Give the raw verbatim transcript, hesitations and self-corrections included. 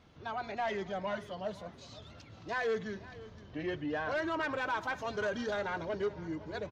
Na one na ye gi am oiso oiso. Nya ye gi. Do ye bia. When you remember about five hundred here na na one dey ku ye ku.